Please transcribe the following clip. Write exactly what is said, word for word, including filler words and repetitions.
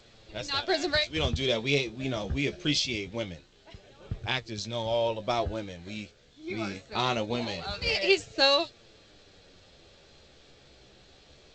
That's not, not Prison Break. We don't do that. We we know we appreciate women. Actors know all about women. We you we so honor women. He's so